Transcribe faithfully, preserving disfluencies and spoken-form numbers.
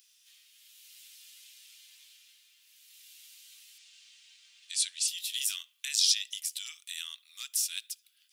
Et celui-ci utilise un S G X deux et un Mod sept